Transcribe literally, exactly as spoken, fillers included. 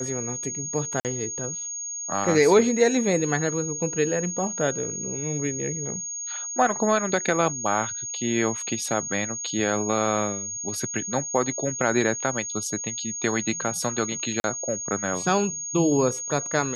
Brasil, não. Tem que importar ele e tal. Quer Ah, dizer, sim. hoje em dia ele vende, mas na época que eu comprei ele era importado. Eu Não, não vendia aqui, não. Mano, como era daquela marca que eu fiquei sabendo que ela você pre- não pode comprar diretamente, você tem que ter uma indicação de alguém que já compra nela. São duas, praticamente.